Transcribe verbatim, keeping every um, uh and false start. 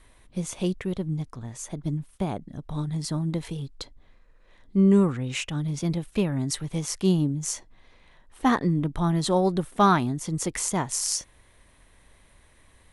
His hatred of Nicholas had been fed upon his own defeat, nourished on his interference with his schemes, fattened upon his old defiance and success.